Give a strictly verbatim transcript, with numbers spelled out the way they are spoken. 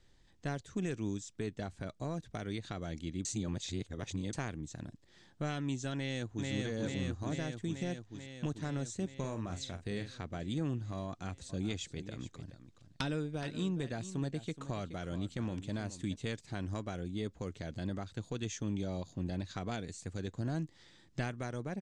در طول روز به دفعات برای خبرگیری سیامتری وشنیه سر میزنند و میزان حضور اونها در توییتر متناسب با مصرف خبری اونها افزایش پیدا میکنه. علاوه بر این به دست اومده که کاربرانی که ممکنه از توییتر تنها برای پر کردن وقت خودشون یا خوندن خبر استفاده کنن، در برابر